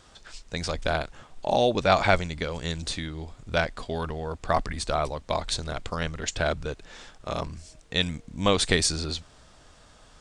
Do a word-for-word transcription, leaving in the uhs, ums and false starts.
things like that, all without having to go into that corridor properties dialog box in that parameters tab that um, in most cases is